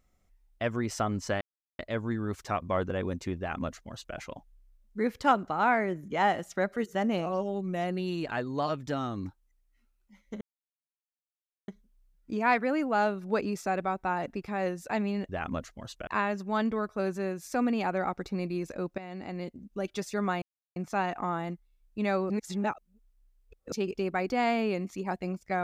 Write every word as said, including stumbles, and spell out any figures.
every sunset, every rooftop bar that I went to that much more special. Rooftop bars, yes, representing. So many. I loved them. Yeah, I really love what you said about that because, I mean, that much more special. As one door closes, so many other opportunities open, and it, like, just your mindset on, you know, take it day by day and see how things go.